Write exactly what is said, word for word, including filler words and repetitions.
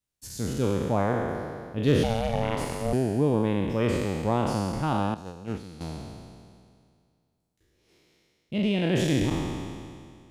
Still required. Additionally, will remain in place for Bronson Commons. Indiana, Michigan.